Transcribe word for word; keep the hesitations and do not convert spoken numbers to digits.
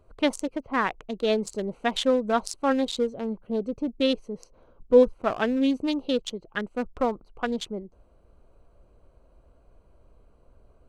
acoustic attack against an official thus furnishes an accredited basis both for unreasoning hatred and for prompt punishment.